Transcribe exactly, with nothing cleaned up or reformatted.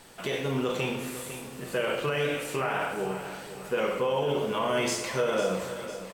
Get them looking, if they're a plate, flat, or if they're a bowl, nice curve.